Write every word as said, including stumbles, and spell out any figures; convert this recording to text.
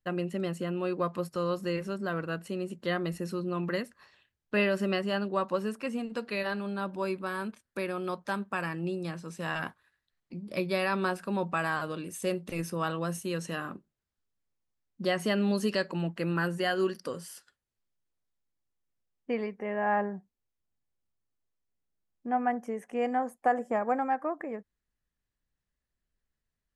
también se me hacían muy guapos todos de esos, la verdad sí, ni siquiera me sé sus nombres, pero se me hacían guapos. Es que siento que eran una boy band, pero no tan para niñas, o sea, ella era más como para adolescentes o algo así, o sea, ya hacían música como que más de adultos. Sí, literal. No manches, qué nostalgia. Bueno, me acuerdo que yo